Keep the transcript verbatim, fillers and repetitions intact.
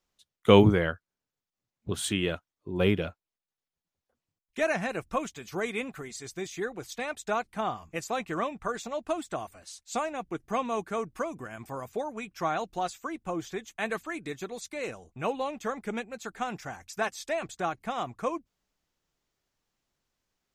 go there. We'll see you later. Get ahead of postage rate increases this year with Stamps dot com. It's like your own personal post office. Sign up with promo code PROGRAM for a four-week trial plus free postage and a free digital scale. No long-term commitments or contracts. That's Stamps dot com. Code